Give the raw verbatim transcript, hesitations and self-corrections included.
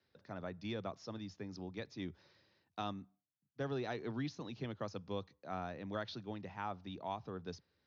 kind of idea about some of these things we'll get to. Um, Beverly, I recently came across a book, uh, and we're actually going to have the author of this